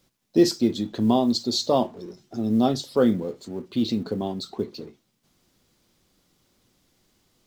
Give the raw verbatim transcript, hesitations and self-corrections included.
This gives you commands to start with and a nice framework for repeating commands quickly.